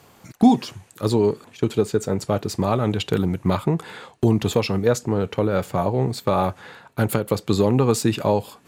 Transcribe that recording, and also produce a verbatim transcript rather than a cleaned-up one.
Gut, also ich durfte das jetzt ein zweites Mal an der Stelle mitmachen und das war schon beim ersten Mal eine tolle Erfahrung. Es war einfach etwas Besonderes, sich auch